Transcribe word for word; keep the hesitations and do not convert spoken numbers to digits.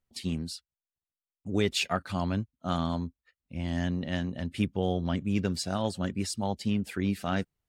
teams, which are common. Um, and, and, and people might be themselves, might be a small team, three, five